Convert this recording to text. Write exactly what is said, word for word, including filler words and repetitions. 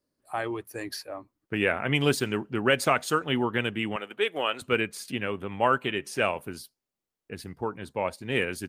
I would think so. But yeah, I mean, listen, the, the Red Sox certainly were going to be one of the big ones, but it's, you know, the market itself is as important as Boston is. It's